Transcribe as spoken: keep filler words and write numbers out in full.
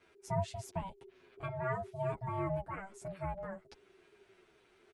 So she spake, and Ralph yet lay on the grass and heard naught.